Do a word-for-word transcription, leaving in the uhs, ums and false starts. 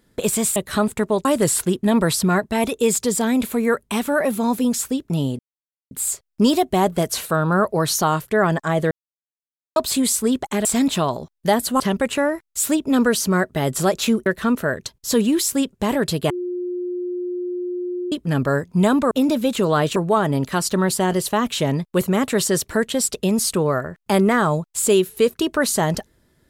Is this a comfortable? Why the Sleep Number Smart Bed is designed for your ever-evolving sleep needs. Need a bed that's firmer or softer on either? Helps you sleep at essential. That's why temperature. Sleep Number Smart Beds let you your comfort, so you sleep better together. Sleep Number number individualize your one in customer satisfaction with mattresses purchased in store. And now save fifty percent.